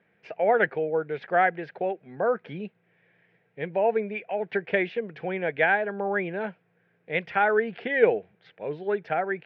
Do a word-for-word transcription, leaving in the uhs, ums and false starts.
article were described as, quote, murky, involving the altercation between a guy at a marina and Tyreek Hill. Supposedly Tyreek